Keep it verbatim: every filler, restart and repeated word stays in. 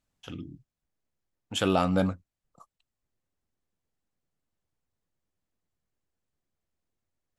مش ال... مش اللي عندنا.